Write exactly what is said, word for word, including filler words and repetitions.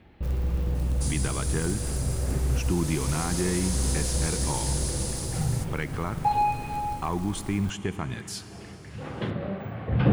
Vydavateľ Štúdio Nádej es er ó. Preklad Augustín Štefanec.